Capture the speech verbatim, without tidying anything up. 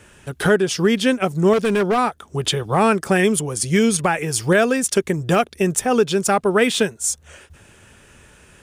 The Kurdish region of northern Iraq, which Iran claims was used by Israelis to conduct intelligence operations.